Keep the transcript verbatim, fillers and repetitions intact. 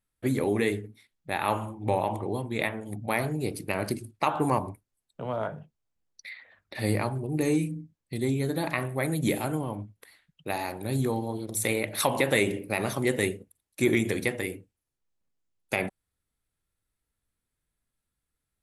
ví dụ đi, là ông bồ ông rủ ông đi ăn một quán về nào trên TikTok đúng không, Đúng rồi. thì ông vẫn đi, thì đi ra tới đó ăn quán nó dở đúng không, là nó vô trong xe không trả tiền, là nó không trả tiền, kêu Yên tự trả tiền. Toàn